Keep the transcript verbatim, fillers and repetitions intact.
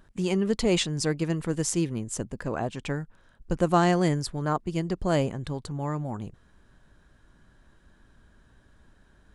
"The invitations are given for this evening," said the coadjutor, "but the violins will not begin to play until tomorrow morning."